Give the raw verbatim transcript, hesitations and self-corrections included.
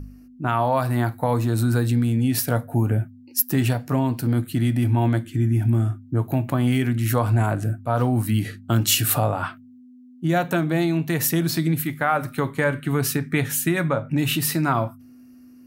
na ordem a qual Jesus administra a cura. Esteja pronto, meu querido irmão, minha querida irmã, meu companheiro de jornada, para ouvir antes de falar. E há também um terceiro significado que eu quero que você perceba neste sinal.